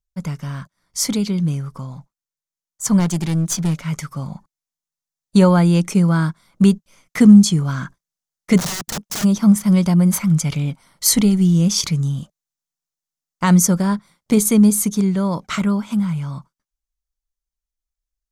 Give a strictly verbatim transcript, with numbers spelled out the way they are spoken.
하다가 수레를 메우고 송아지들은 집에 가두고 여호와의 궤와 및 금쥐와 그들의 독장의 형상을 담은 상자를 수레 위에 실으니 암소가 베세메스 길로 바로 행하여